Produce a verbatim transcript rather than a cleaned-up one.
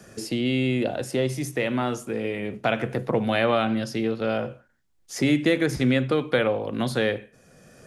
Sí, sí hay sistemas de, para que te promuevan y así, o sea, sí tiene crecimiento, pero no sé.